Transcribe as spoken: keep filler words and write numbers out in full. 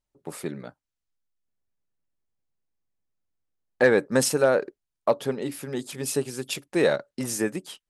bu filmi. Evet, mesela atıyorum ilk filmi iki bin sekizde çıktı ya, izledik.